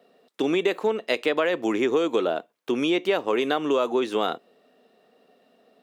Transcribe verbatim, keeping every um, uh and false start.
তুমি দেখোন একেবাৰে বুঢ়ী হৈ গলা, তুমি এতিয়া হৰিনাম লোৱাগৈ যোৱা।